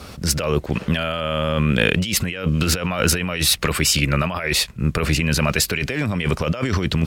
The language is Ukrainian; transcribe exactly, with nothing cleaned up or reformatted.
здалеку. Дійсно, я займаюся професійно, намагаюся професійно займатися сторітелінгом, я викладав його, і тому